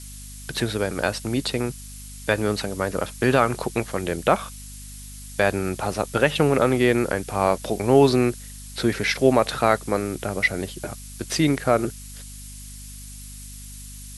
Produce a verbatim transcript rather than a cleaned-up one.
beziehungsweise beim ersten Meeting, werden wir uns dann gemeinsam Bilder angucken von dem Dach, werden ein paar Berechnungen angehen, ein paar Prognosen, zu wie viel Stromertrag man da wahrscheinlich ja, beziehen kann.